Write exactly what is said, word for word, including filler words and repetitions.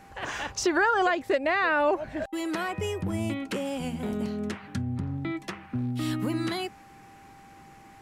She really likes it now. We might be wicked. We may